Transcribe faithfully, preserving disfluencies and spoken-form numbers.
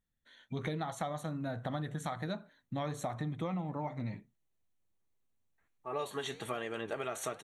وكلمنا على الساعه مثلا تمانية تسعة كده، نقعد الساعتين بتوعنا ونروح ننام. خلاص ماشي اتفقنا، يبقى نتقابل على الساعة